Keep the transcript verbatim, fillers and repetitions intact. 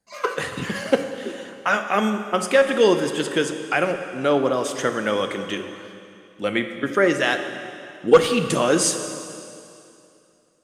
I, I'm I'm skeptical of this just because I don't know what else Trevor Noah can do. Let me rephrase that. What he does